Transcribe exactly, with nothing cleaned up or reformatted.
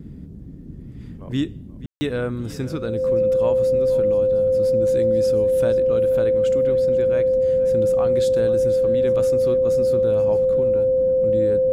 Wie, wie ähm, sind so deine Kunden drauf? Was sind das für Leute? Also sind das irgendwie so fertig, Leute fertig im Studium sind direkt? Sind das Angestellte? Sind das Familien? Was sind so, was sind so der Hauptkunde und die